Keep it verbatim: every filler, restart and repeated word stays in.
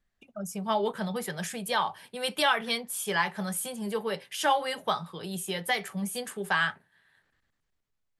这种情况我可能会选择睡觉，因为第二天起来可能心情就会稍微缓和一些，再重新出发。